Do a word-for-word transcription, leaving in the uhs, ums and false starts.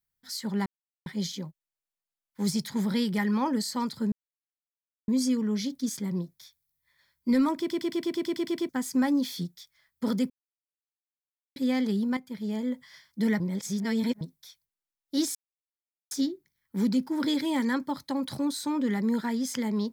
sur la région. Vous y trouverez également le centre muséologique islamique. Ne manquez pas ce magnifique pour découvrir matériel et immatériel de la médecine islamique. Ici, vous découvrirez un important tronçon de la muraille islamique